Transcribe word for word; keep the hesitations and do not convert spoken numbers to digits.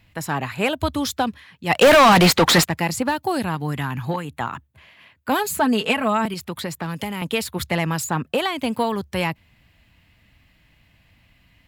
että saada helpotusta ja eroahdistuksesta kärsivää koiraa voidaan hoitaa. Kanssani eroahdistuksesta on tänään keskustelemassa eläinten kouluttaja